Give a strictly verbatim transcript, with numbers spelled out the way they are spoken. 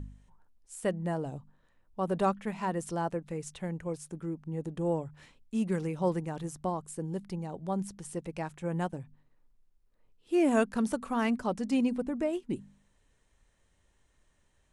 said Nello, while the doctor had his lathered face turned towards the group near the door, eagerly holding out his box and lifting out one specific after another. "Here comes the crying contadini with her baby."